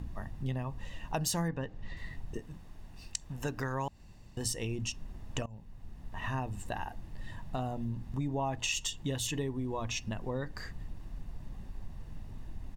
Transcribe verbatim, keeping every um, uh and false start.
you know? I'm sorry, but the girl this age don't have that. Um, we watched, yesterday we watched Network.